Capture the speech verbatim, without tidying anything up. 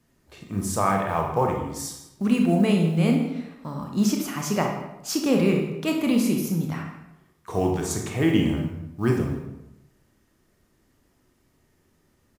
inside our bodies. 우리 몸에 있는 어, 이십사 시간 시계를 깨뜨릴 수 있습니다. Called the circadian rhythm.